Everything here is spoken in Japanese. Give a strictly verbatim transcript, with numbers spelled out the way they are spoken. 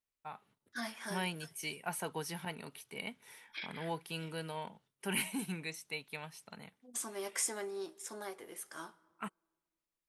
あ、はいはい。毎日朝ごじはんに起きて、あの、ウォーキングのトレーニングしていきましたね。その屋久島に備えてですか？